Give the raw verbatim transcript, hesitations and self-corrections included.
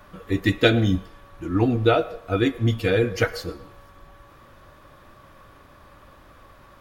était ami de longue date avec Michael Jackson.